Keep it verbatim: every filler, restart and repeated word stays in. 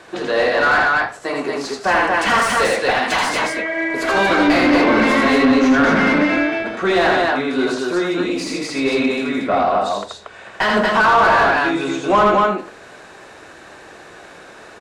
today, and I, I think it's just fantastic, fantastic. It's called an English German. The preamp uses three E C C eighty-three valves, and the power amp uses one, one